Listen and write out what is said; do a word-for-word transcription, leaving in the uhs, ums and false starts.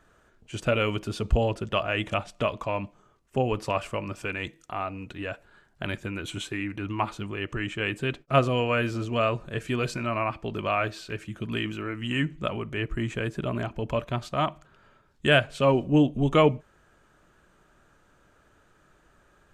just head over to supporter.acast.com forward slash from the Finny, and yeah, anything that's received is massively appreciated. As always as well, if you're listening on an Apple device, if you could leave us a review, that would be appreciated on the Apple Podcast app. Yeah, so we'll we'll go